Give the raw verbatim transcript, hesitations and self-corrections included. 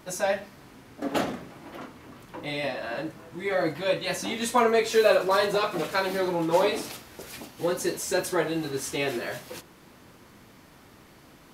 This side. And we are good. Yeah, so you just want to make sure that it lines up and you'll kind of hear a little noise once it sets right into the stand there.